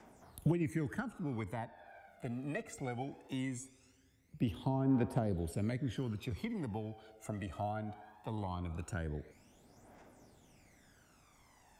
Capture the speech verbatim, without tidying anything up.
When you feel comfortable with that, the next level is behind the table. So making sure that you're hitting the ball from behind the line of the table.